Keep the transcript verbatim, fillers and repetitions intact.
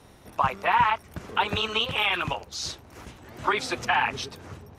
By that, I mean the animals. Briefs attached.